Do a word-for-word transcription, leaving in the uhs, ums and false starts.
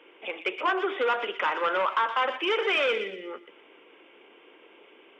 ¿De cuándo se va a aplicar? Bueno, a partir del